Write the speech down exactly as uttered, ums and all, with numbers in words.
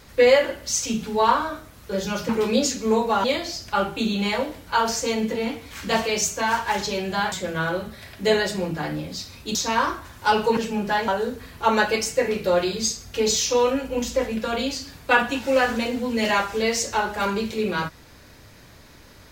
per situar les nostres compromisos globals al Pirineu al centre d'aquesta agenda nacional de les muntanyes. I s'ha el compromís muntanyes amb aquests territoris que són uns territoris particularment vulnerables al canvi climàtic.